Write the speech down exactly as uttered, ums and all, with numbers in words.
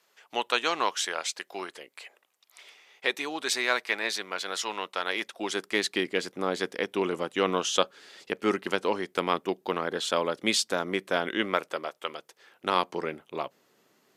Mutta jonoksi asti kuitenkin. Heti uutisen jälkeen ensimmäisenä sunnuntaina itkuiset keski-ikäiset naiset etuilivat jonossa ja pyrkivät ohittamaan tukkona edessä olleet mistään mitään ymmärtämättömät naapurin lapset.